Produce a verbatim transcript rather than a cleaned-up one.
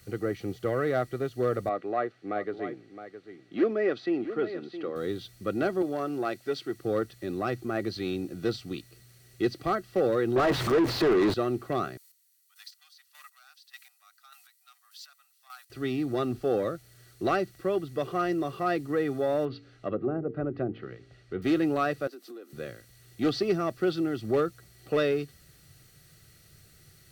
Integration story after this word about Life magazine. You may have seen prison stories, but never one like this report in Life magazine this week. It's part four in Life's great series on crime. With exclusive photographs taken by convict number seven five three one four, Life probes behind the high gray walls of Atlanta Penitentiary, revealing life as it's lived there. You'll see how prisoners work, play,